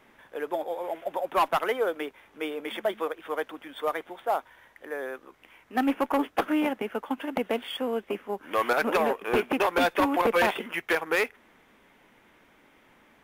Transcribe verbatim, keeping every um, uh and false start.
Le, bon, on, on, on peut en parler, mais, mais, mais je sais pas, il faudrait, il faudrait toute une soirée pour ça. Le... Non, mais il faut construire, il faut construire des belles choses. Il faut. Non, mais attends, le, euh, non, mais attends, pour un palestine, tu permets.